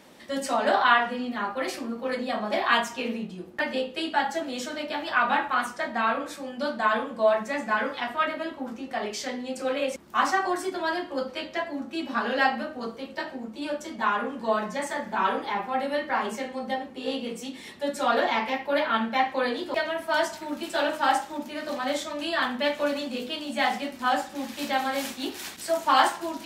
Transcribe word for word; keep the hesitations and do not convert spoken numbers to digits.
তো চলো আর দেরি না করে শুরু করে দিই আমাদের আজকের ভিডিও। দেখতেই পাচ্ছ মিশো থেকে আমি আবার পাঁচটা দারুণ সুন্দর, দারুণ গর্জাস, দারুণ অ্যাফোর্ডেবল কুর্তির কালেকশন নিয়ে চলে এসেছি। আশা করছি তোমাদের প্রত্যেকটা কুর্তি ভালো লাগবে। প্রত্যেকটা কুর্তি হচ্ছে দারুণ গর্জাস আর দারুণ অ্যাফোর্ডেবল প্রাইসের মধ্যে আমি পেয়ে গেছি। তো চলো এক এক করে আনপ্যাক করে নিই। আমার ফার্স্ট কুর্তি, চলো ফার্স্ট কুর্তিটা তোমাদের সঙ্গেই আনপ্যাক করে নিই, দেখে নিই যে আজকে ফার্স্ট কুর্তিটা আমাদের কি। So first kurti